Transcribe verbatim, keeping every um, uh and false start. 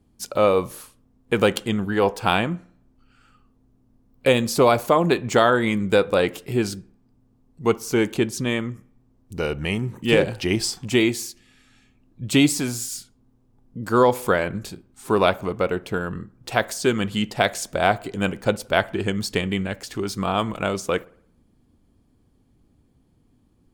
of like in real time. And so I found it jarring that like his, what's the kid's name? The main kid? Yeah. Jace. Jace. Jace's girlfriend, for lack of a better term, texts him and he texts back, and then it cuts back to him standing next to his mom. And I was like,